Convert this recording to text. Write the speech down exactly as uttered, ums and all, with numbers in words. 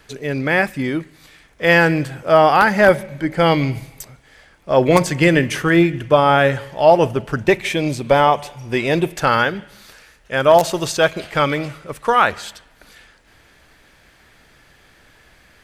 in Matthew, and uh, I have become uh, once again intrigued by all of the predictions about the end of time and also the second coming of Christ.